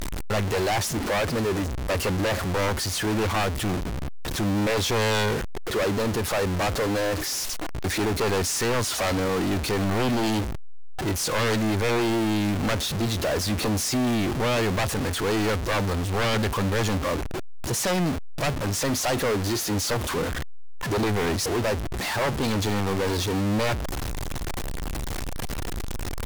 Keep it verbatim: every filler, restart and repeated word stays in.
like the last department that is like a black box. It's really hard to to measure, to identify bottlenecks. If you look at a sales funnel, you can really, it's already very much digitized. You can see where are your bottlenecks, where are your problems, where are the conversion problems. The same the same cycle exists in software delivery. So we're like helping engineering organization map